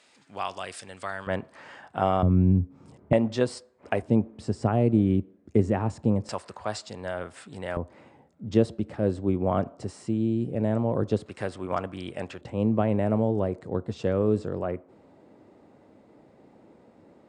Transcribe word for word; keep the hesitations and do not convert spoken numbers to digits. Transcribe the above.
wildlife and environment. Um, and just, I think society is asking itself the question of, you know, just because we want to see an animal, or just because we want to be entertained by an animal like orca shows or like